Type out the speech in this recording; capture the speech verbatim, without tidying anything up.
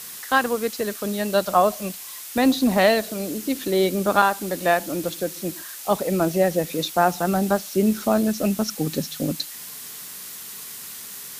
gerade wo wir telefonieren, da draußen Menschen helfen, sie pflegen, beraten, begleiten, unterstützen, auch immer sehr, sehr viel Spaß, weil man was Sinnvolles und was Gutes tut.